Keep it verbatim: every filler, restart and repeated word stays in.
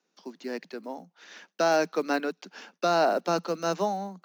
trouve directement. Pas comme un autre, pas, pas comme avant, hein.